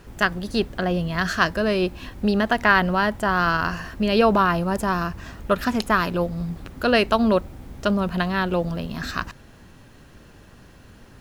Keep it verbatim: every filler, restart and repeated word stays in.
จากวิกฤตอะไรอย่างเงี้ยค่ะก็เลยมีมาตรการว่าจะมีนโยบายว่าจะลดค่าใช้จ่ายลงก็เลยต้องลดจำนวนพนักงานลงอะไรอย่างเงี้ยค่ะ